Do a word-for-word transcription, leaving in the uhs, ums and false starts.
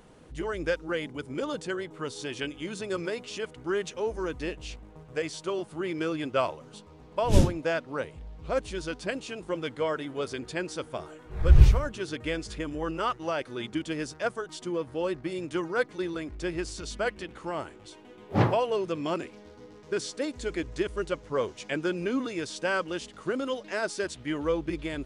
During that raid with military precision using a makeshift bridge over a ditch, they stole three million dollars. Following that raid, Hutch's attention from the Gardaí was intensified, but charges against him were not likely due to his efforts to avoid being directly linked to his suspected crimes. Follow the money. The state took a different approach, and the newly established Criminal Assets Bureau began